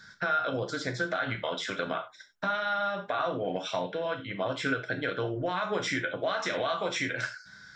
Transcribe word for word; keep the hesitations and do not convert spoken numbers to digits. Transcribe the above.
他我之前是打羽毛球的嘛，他把我好多羽毛球的朋友都挖过去了，挖角挖过去了。